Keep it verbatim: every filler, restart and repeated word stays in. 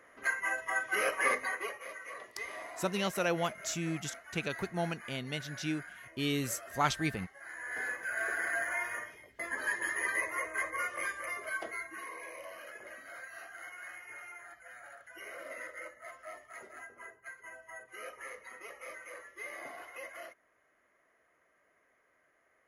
Something else that I want to just take a quick moment and mention to you is Flash Briefing.